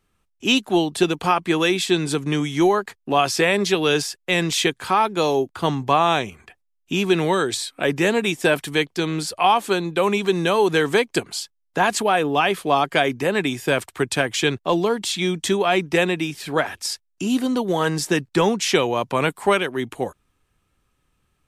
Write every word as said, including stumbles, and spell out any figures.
equal to the populations of New York, Los Angeles, and Chicago combined. Even worse, identity theft victims often don't even know they're victims. That's why LifeLock Identity Theft Protection alerts you to identity threats, even the ones that don't show up on a credit report.